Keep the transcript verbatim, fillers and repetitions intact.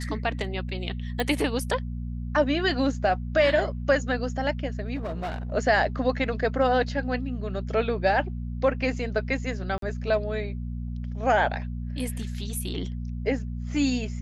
comparten mi opinión. ¿A ti te gusta? A mí me gusta, pero pues me gusta la que hace mi mamá. O sea, como que nunca he probado chango en ningún otro lugar porque siento que sí es una mezcla muy rara. Es difícil. Es, sí,